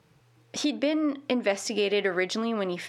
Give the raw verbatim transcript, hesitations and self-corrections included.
He'd been investigated originally when he